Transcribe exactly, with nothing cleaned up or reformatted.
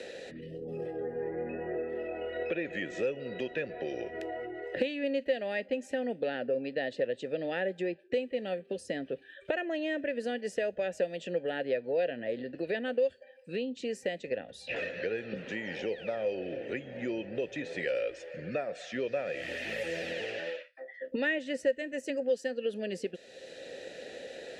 Previsão do tempo. Rio e Niterói tem céu nublado, a umidade relativa no ar é de oitenta e nove por cento. Para amanhã, a previsão de céu parcialmente nublado e agora, na Ilha do Governador, vinte e sete graus. Grande Jornal Rio Notícias Nacionais. Mais de setenta e cinco por cento dos municípios